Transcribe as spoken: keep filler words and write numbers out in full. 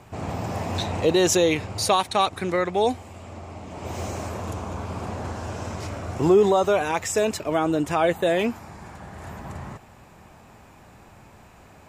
It is a soft top convertible. Blue leather accent around the entire thing.